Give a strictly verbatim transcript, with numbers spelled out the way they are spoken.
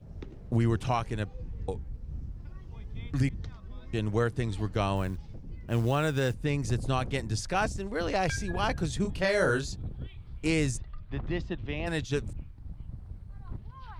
we were talking about and where things were going. And one of the things that's not getting discussed, and really I see why, because who cares, is the disadvantage of